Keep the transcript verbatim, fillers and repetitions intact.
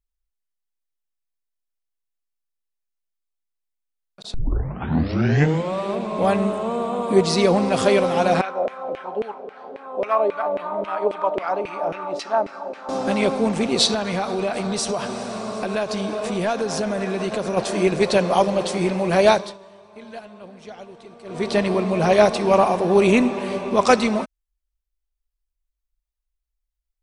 وأن يجزيهن خيرا على هذا الحضور. ولا ريب أنه مما يغبط عليه أهل الإسلام أن يكون في الإسلام هؤلاء النسوة التي في هذا الزمن الذي كثرت فيه الفتن وعظمت فيه الملهيات، إلا أنهم جعلوا تلك الفتن والملهيات وراء ظهورهن وقدموا